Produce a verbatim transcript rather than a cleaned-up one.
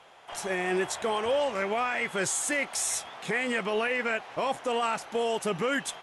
And it's gone all the way for six. Can you believe it? Off the last ball to boot.